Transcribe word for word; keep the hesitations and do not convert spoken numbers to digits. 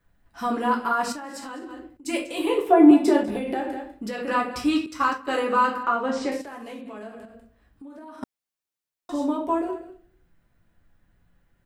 हमरा आशा छल जे एहन फर्नीचर भेटत जकरा ठीक ठाक करयबाक आवश्यकता नहि पड़त, मुदा हमरा ठमऽ पड़ल।